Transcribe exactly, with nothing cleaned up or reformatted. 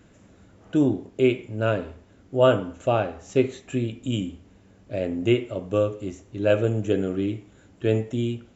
two eight nine one five six three E and date of birth is eleven January twenty